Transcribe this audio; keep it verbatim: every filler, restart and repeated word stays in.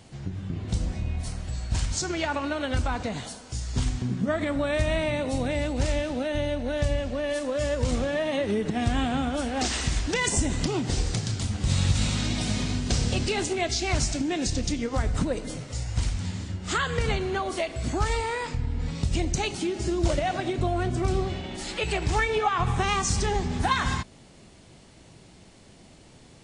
Some of y'all don't know nothing about that. Working way, way, way, way, way, way, way, way down. Listen, hmm. It gives me a chance to minister to you right quick. How many know that prayer can take you through whatever you're going through? It can bring you out faster. Ah!